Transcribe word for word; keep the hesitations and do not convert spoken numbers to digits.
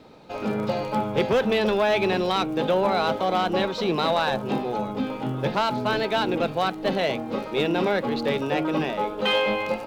They put me in the wagon and locked the door. I thought I'd never see my wife no more. The cops finally got me, but what the heck? Me and the Mercury stayed neck and neck.